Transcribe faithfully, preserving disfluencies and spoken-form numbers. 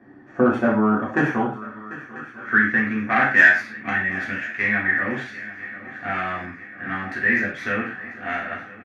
first ever official Free Thinking podcast. My name is Mitchell King. I'm your host. Um, and on today's episode, uh,